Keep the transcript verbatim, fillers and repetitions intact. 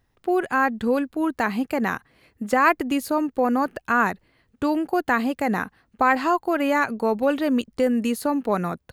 ᱯᱩᱨ ᱟᱨ ᱰᱷᱳᱞᱯᱩᱨ ᱛᱟᱦᱮᱸᱠᱟᱱᱟ ᱡᱟᱴ ᱫᱤᱥᱚᱢ ᱯᱚᱱᱚᱛ ᱟᱨ ᱴᱳᱝᱠ ᱛᱟᱦᱮᱸᱠᱟᱱᱟ ᱯᱟᱲᱦᱟᱣ ᱠᱚ ᱨᱮᱭᱟᱜ ᱜᱚᱵᱚᱞ ᱨᱮ ᱢᱤᱫᱴᱟᱝ ᱫᱤᱥᱚᱢ ᱯᱚᱱᱚᱛ ᱾